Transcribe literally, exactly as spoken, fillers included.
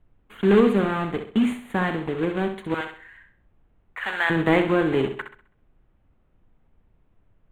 flows around the east side of the river towards Canandaigua Lake.